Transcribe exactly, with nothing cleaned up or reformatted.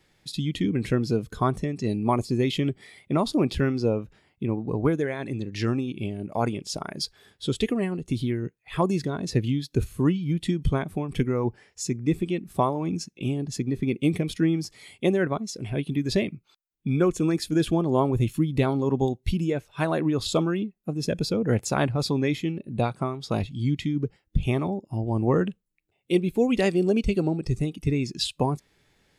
to YouTube in terms of content and monetization, and also in terms of, you know, where they're at in their journey and audience size. So stick around to hear how these guys have used the free YouTube platform to grow significant followings and significant income streams, and their advice on how you can do the same. Notes and links for this one, along with a free downloadable P D F highlight reel summary of this episode, are at sidehustlenation.com slash YouTube panel, all one word. And before we dive in, let me take a moment to thank today's sponsor.